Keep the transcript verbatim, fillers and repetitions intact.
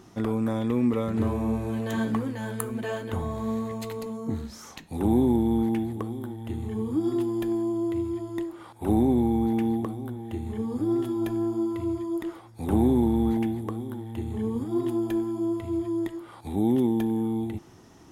La luna alumbranos. La luna alumbranos. Uh, uh, uh, uh, uh, uh.